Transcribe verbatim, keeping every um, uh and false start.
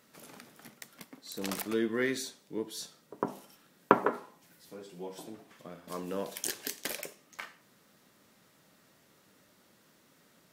some blueberries. Whoops. I'm supposed to wash them. I, I'm not.